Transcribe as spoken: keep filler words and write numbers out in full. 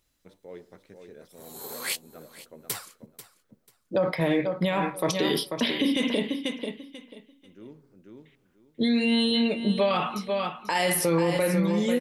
Das brauche ich ein Parkett hier erstmal, damit ein Dampf kommt. Okay, okay, ja, verstehe ja, ich, verstehe ich. Und du? Und du? Mm, boah, boah. Also, also bei mir.